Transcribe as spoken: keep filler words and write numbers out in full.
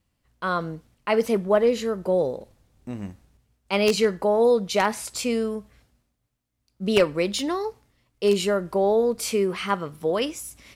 Um, I would say, what is your goal? Mm-hmm. And is your goal just to be original? Is your goal to have a voice?